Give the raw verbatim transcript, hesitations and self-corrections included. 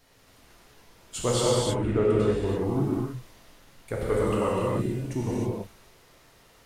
soixante pilotes Renault, quatre-vingt-trois mille Toulon.